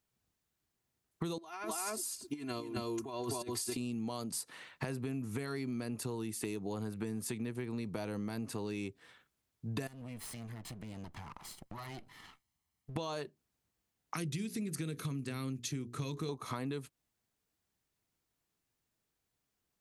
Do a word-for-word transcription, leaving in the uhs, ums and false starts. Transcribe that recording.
for the last, last you know, you know twelve, twelve, sixteen months has been very mentally stable and has been significantly better mentally than we've seen her to be in the past, right? But I do think it's going to come down to Coco kind of